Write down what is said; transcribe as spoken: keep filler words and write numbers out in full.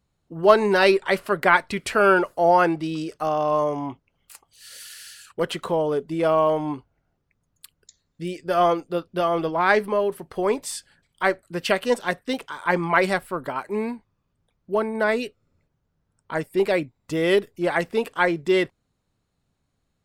one night I forgot to turn on the um what you call it the um the the um the the, um, the live mode for points. I the check-ins. I think I might have forgotten one night. I think I did. Yeah, I think I did.